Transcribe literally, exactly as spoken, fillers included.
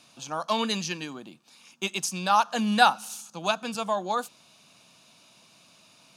and our own ingenuity. It, it's not enough. The weapons of our warfare